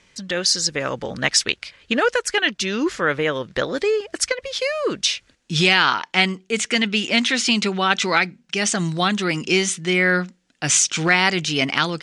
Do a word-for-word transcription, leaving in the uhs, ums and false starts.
doses available next week. You know what that's going to do for availability? It's going to be huge. Yeah, and it's going to be interesting to watch, or I guess I'm wondering, is there a strategy, an allocation